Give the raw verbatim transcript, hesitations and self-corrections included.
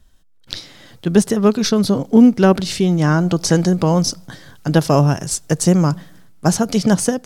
Du bist ja wirklich schon so unglaublich vielen Jahren Dozentin bei uns an der V H S. Erzähl mal, was hat dich nach selbst